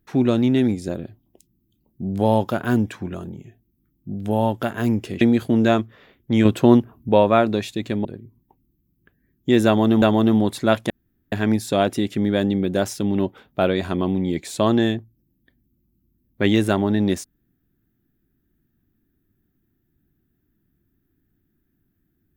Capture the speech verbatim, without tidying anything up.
طولانی نمیگذره، واقعا طولانیه، واقعا که میخوندم نیوتن باور داشته که ما داریم یه زمان زمان مطلق که همین ساعتیه که میبندیم به دستمون و برای هممون یکسانه و یه زمان نسبی